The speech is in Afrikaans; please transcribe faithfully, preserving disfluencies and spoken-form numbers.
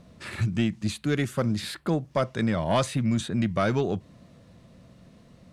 die, die storie van die skilpad en die hasie moes in die Bybel op